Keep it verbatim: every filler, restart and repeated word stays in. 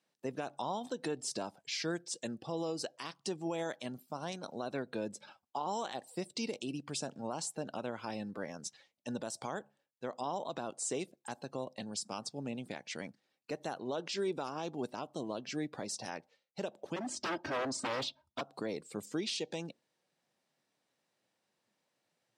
They've got all the good stuff, shirts and polos, activewear, and fine leather goods, all at fifty to eighty percent less than other high-end brands. And the best part? They're all about safe, ethical, and responsible manufacturing. Get that luxury vibe without the luxury price tag. Hit up quince.com slash upgrade for free shipping.